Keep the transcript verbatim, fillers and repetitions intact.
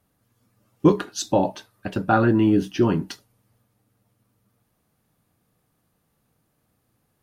Book spot at a Balinese joint